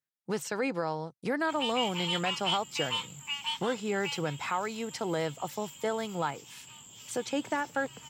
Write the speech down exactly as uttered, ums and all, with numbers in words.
With Cerebral, you're not alone in your mental health journey. We're here to empower you to live a fulfilling life. So take that first...